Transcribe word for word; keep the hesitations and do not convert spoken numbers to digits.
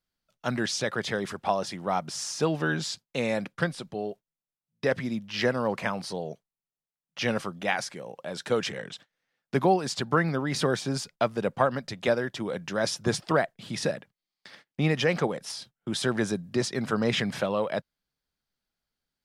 Undersecretary for Policy Rob Silvers, and Principal Deputy General Counsel Jennifer Gaskill as co-chairs. The goal is to bring the resources of the department together to address this threat, he said. Nina Jankowicz, who served as a disinformation fellow at